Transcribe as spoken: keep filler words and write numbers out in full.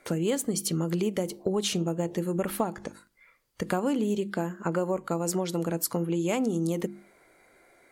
словесности могли дать очень богатый выбор фактов. Таковы лирика, оговорка о возможном городском влиянии не до...